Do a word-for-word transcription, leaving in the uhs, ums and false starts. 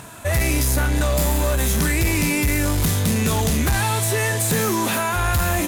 I know what is real. No mountain too high,